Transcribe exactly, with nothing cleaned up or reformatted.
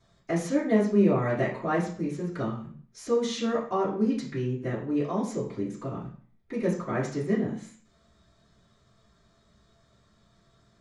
As certain as we are that Christ pleases God, so sure ought we to be that we also please God, because Christ is in us.